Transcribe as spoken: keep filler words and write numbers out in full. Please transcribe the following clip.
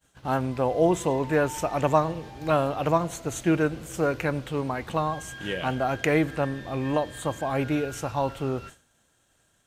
And uh, also there's advanced, uh, advanced students uh, came to my class, yeah. and I gave them uh, lots of ideas how to